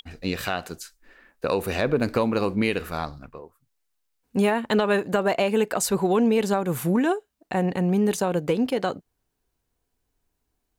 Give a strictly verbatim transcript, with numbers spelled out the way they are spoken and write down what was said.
en je gaat het erover hebben, dan komen er ook meerdere verhalen naar boven. Ja, en dat we, dat we eigenlijk, als we gewoon meer zouden voelen en, en minder zouden denken, dat,